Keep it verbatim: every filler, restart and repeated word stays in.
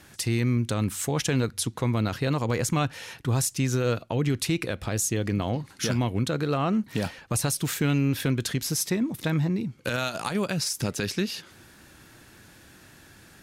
Themen dann vorstellen. Dazu kommen wir nachher noch. Aber erstmal, du hast diese Audiothek-App, heißt sie ja genau, schon ja. mal runtergeladen. Ja. Was hast du für ein, für ein Betriebssystem auf deinem Handy? Äh, iOS tatsächlich.